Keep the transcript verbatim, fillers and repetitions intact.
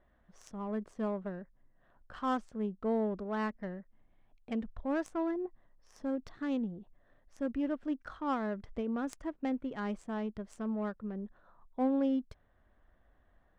solid silver, costly gold lacquer, and porcelain so tiny, so beautifully carved they must have meant the eyesight of some workman only